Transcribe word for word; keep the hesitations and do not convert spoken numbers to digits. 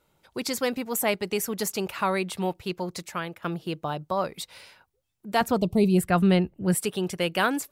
Which is when people say, but this will just encourage more people to try and come here by boat. That's what the previous government was sticking to their guns